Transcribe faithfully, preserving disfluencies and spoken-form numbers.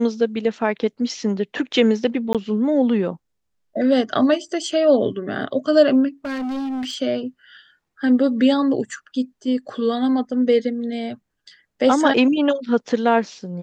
bile fark etmişsindir. Türkçemizde bir bozulma oluyor. Evet ama işte şey oldum yani o kadar emek verdiğim bir şey hani böyle bir anda uçup gitti kullanamadım verimli beş Ama saat emin ol hatırlarsın